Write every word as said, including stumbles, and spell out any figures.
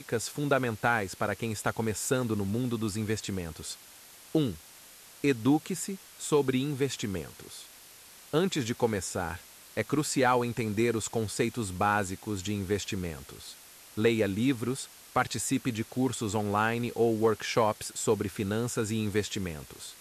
Dicas fundamentais para quem está começando no mundo dos investimentos. um. Eduque-se sobre investimentos. Antes de começar, é crucial entender os conceitos básicos de investimentos. Leia livros, participe de cursos online ou workshops sobre finanças e investimentos.